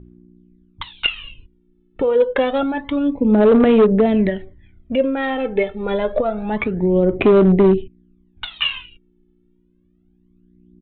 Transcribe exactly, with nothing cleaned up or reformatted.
Pol karamatun kumalma Uganda gimara dek malakwang makigor kiodi.